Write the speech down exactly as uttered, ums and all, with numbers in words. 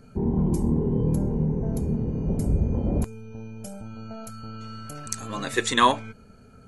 I'm on that fifteen oh.